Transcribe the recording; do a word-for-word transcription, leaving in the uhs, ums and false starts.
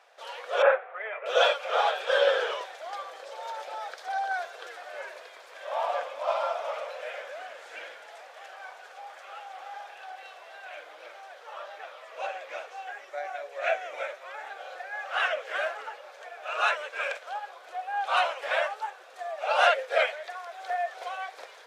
I like it.